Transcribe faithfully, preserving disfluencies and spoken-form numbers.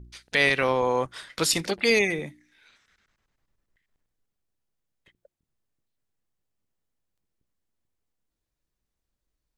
Pero, pues siento que,